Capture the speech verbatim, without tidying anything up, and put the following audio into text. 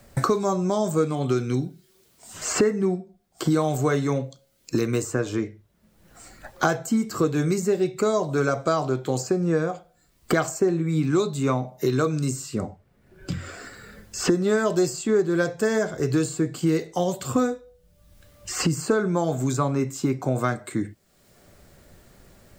Un commandement venant de nous, c'est nous qui envoyons les messagers, à titre de miséricorde de la part de ton Seigneur, car c'est lui l'audient et l'omniscient. Seigneur des cieux et de la terre et de ce qui est entre eux, si seulement vous en étiez convaincus.